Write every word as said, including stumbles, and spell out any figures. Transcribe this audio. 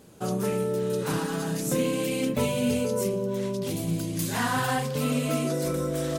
Adhibiti kila kitu